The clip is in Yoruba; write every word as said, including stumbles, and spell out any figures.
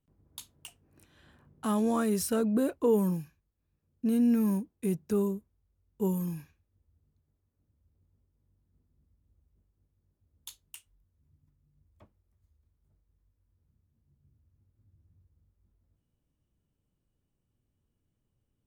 Àwọn ìsọgbé oòrùn nínú ètò oòrùn.